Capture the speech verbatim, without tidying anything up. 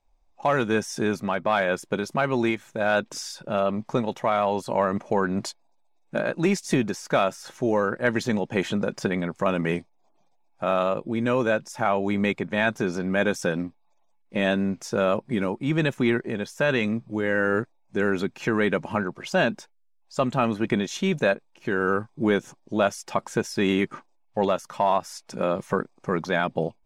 Part of this is my bias, but it's my belief that um, clinical trials are important, at least to discuss for every single patient that's sitting in front of me. Uh, we know that's how we make advances in medicine. And, uh, you know, even if we're in a setting where there's a cure rate of one hundred percent, sometimes we can achieve that cure with less toxicity or less cost, uh, for, for example.